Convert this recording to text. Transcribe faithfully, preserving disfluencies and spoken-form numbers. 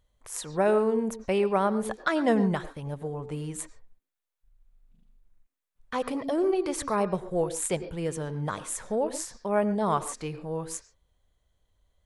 Thrones, Bayrams, I know nothing of all these. I can only describe a horse simply as a nice horse or a nasty horse.